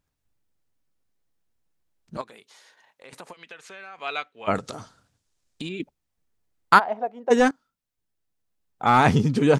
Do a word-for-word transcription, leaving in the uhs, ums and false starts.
Ok. Esta fue mi tercera, va la cuarta. Y. Ah, ¿es la quinta ya? Ay, yo ya.